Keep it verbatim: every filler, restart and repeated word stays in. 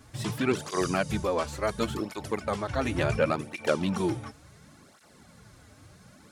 si virus corona di bawah seratus untuk pertama kalinya dalam tiga minggu.